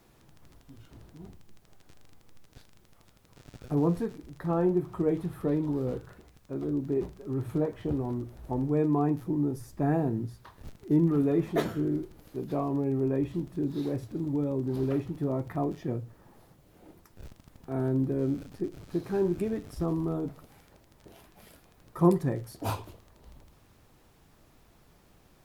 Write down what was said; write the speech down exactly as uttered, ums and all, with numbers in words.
I want to kind of create a framework, a little bit reflection on, on where mindfulness stands in relation to the Dharma, in relation to the Western world, in relation to our culture, and um, to, to kind of give it some uh, context.